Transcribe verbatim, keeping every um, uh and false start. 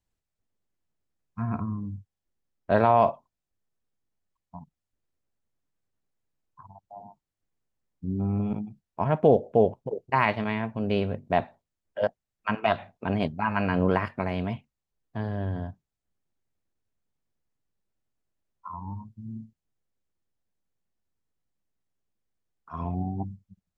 อ่าอ่าแล้วเราอืมอ๋อถ้าปลูกปลูกปลูกได้ใช่ไหมครับคุณดีแบบเออมันแบบมันเห็นว่ามันอนุรักษ์อะไรไหมเอออ๋ออ๋อ